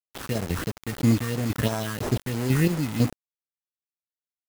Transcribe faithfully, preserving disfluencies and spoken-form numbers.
Первый, если мы говорим про счастливую жизнь,